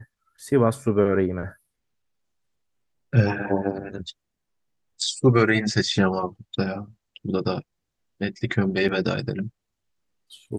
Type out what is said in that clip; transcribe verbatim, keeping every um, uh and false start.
Sivas su böreği mi? Ee, Su böreğini seçeceğim abi burada ya. Burada da etli kömbeyi veda edelim. Su